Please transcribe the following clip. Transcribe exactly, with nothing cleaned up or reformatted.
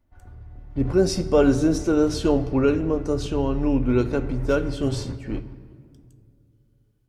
Les principales installations pour l'alimentation en eau de la capitale y sont situées.